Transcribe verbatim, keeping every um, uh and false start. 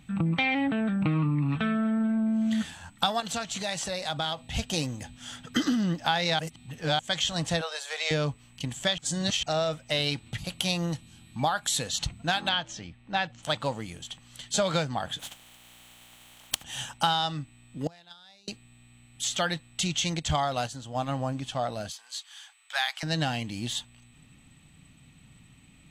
I want to talk to you guys today about picking. I uh, affectionately entitled this video, Confessions of a Picking Marxist. Not Nazi. Not like overused. So we'll go with Marxist. Um, when I started teaching guitar lessons, one-on-one guitar lessons, back in the nineties,